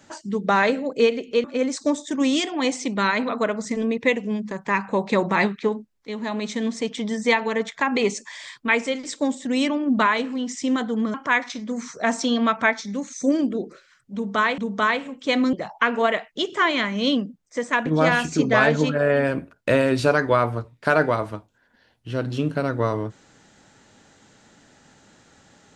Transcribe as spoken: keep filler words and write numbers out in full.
do bairro, ele, ele- eles construíram esse bairro. Agora você não me pergunta, tá? Qual que é o bairro que eu, eu realmente não sei te dizer agora de cabeça. Mas eles construíram um bairro em cima de uma parte do, assim, uma parte do fundo do bairro, do bairro que é Manga. Agora, Itanhaém, você sabe Eu que a acho que o bairro cidade é, é Jaraguava, Caraguava, Jardim Caraguava.